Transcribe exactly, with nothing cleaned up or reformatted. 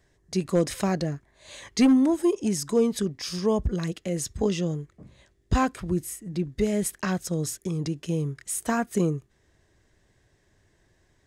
The Godfather. The movie is going to drop like explosion, packed with the best actors in the game, starting